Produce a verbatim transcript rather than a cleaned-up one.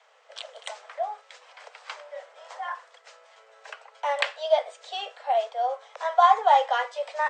And you get this cute cradle. And by the way, guys, you can